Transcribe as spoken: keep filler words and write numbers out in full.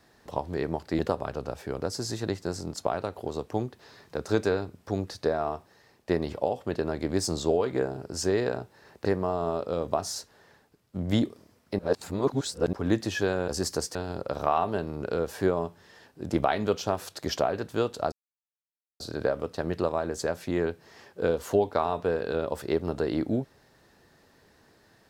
brauchen wir eben auch die Mitarbeiter dafür. Das ist sicherlich das ist ein zweiter großer Punkt. Der dritte Punkt, der, den ich auch mit einer gewissen Sorge sehe, Thema, äh, was, wie in der politische, das ist das der Rahmen äh, für die Weinwirtschaft gestaltet wird. Also da wird ja mittlerweile sehr viel äh, Vorgabe äh, auf Ebene der E U.